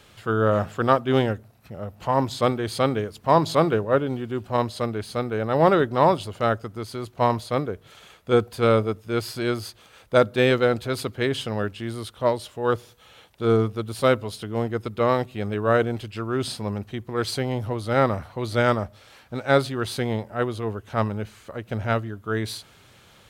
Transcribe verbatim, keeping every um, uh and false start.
for uh, for not doing a, a Palm Sunday Sunday. It's Palm Sunday. Why didn't you do Palm Sunday Sunday? And I want to acknowledge the fact that this is Palm Sunday, that uh, that this is that day of anticipation where Jesus calls forth the, the disciples to go and get the donkey, and they ride into Jerusalem, and people are singing, Hosanna, Hosanna. And as you were singing, I was overcome, and if I can have your grace